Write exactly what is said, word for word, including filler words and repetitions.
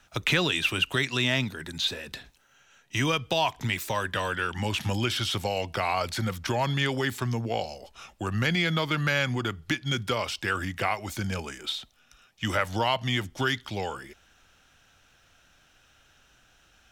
Achilles was greatly angered and said, "You have balked me, Far Darter, most malicious of all gods, and have drawn me away from the wall, where many another man would have bitten the dust ere he got within Ilius. You have robbed me of great glory,